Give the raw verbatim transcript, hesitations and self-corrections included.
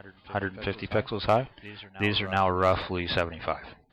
one hundred fifty pixels high. These are now roughly seventy-five.